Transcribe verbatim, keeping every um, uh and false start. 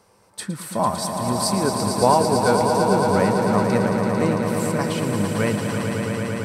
too fast, you'll see that the bar will go into the red and I'll get a big flashing red